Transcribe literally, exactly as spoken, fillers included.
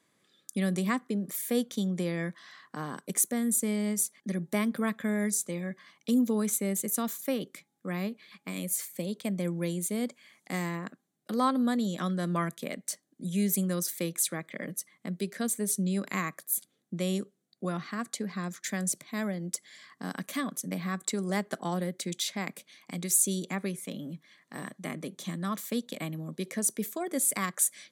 You know, they have been faking their uh, expenses, their bank records, their invoices. It's all fake, right? And it's fake, and they raise it uh, a lot of money on the market using those fake records. And because this new acts, they will have to have transparent uh, accounts. They have to let the audit to check and to see everything uh, that they cannot fake it anymore. Because before this acts,